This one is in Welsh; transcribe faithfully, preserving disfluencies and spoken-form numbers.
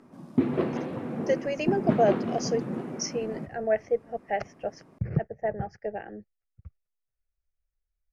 Dydw i ddim yn gwybod os wyt ti'n amwerthu popeth dros y bythefnos gyfan.